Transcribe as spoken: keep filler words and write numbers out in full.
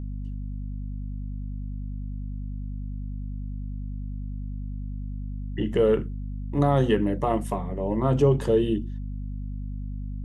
一个，那也没办法咯，那就可以